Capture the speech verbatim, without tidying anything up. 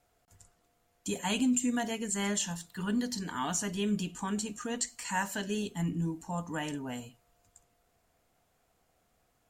Die Eigentümer der Gesellschaft gründeten außerdem die Pontypridd, Caerphilly and Newport Railway.